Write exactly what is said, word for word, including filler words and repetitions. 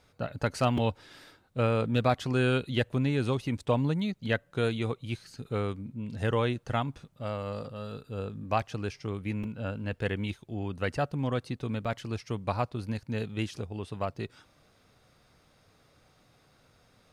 Так, так само е, ми бачили, як вони є зовсім втомлені, як його, їх е, герой Трамп е, е, бачили, що він не переміг у двадцятому році, то ми бачили, що багато з них не вийшли голосувати